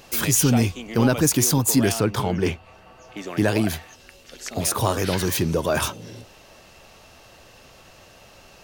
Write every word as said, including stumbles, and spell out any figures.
frissonné et on a presque senti le sol trembler. Il arrive. On se croirait dans un film d'horreur.